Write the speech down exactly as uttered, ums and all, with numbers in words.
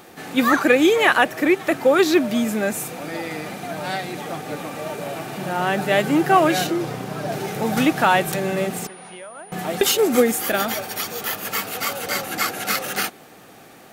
И в Украине открыть такой же бизнес. Да, дяденька очень увлекательный. Очень быстро.